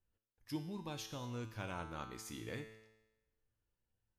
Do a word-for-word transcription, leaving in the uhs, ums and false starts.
Cumhurbaşkanlığı kararnamesiyle